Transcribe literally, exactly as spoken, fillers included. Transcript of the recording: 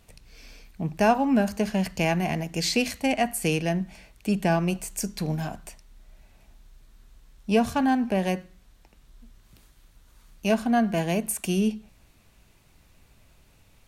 Und darum möchte ich euch gerne eine Geschichte erzählen, die damit zu tun hat. Yochanan Beret, Yochanan Beretzky